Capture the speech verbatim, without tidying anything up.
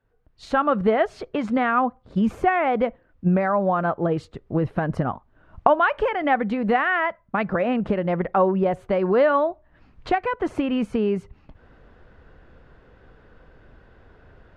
Some of this is now, he said, marijuana laced with fentanyl. Oh, my kid would never do that. My grandkid would never do. Oh, yes, they will. Check out the C D C's